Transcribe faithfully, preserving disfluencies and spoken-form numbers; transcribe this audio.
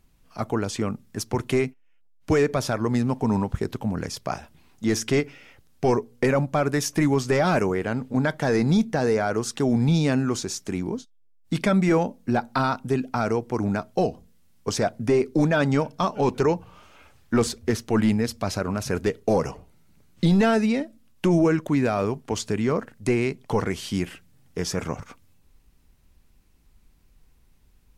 a colación es porque puede pasar lo mismo con un objeto como la espada. Y es que por, era un par de estribos de aro, eran una cadenita de aros que unían los estribos, y cambió la A del aro por una O. O sea, de un año a otro, los espolines pasaron a ser de oro. Y nadie tuvo el cuidado posterior de corregir ese error.